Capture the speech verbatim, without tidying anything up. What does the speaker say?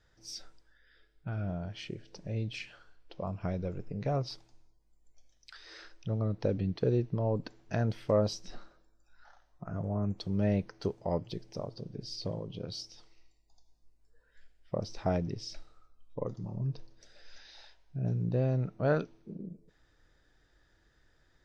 uh, Shift H to unhide everything else. I'm going to tab into edit mode, and first I want to make two objects out of this, so just first hide this for the moment, and then, well,